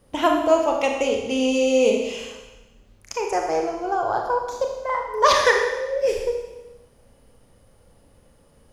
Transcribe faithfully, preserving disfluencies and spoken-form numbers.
ทำตัวปกติดีใครจะไปรู้หรอว่าเขาคิดแบบนั้น